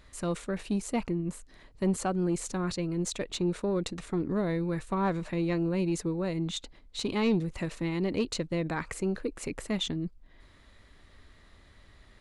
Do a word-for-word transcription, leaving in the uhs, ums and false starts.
itself for a few seconds, then suddenly starting and stretching forward to the front row, where five of her young ladies were wedged, she aimed with her fan at each of their backs in quick succession.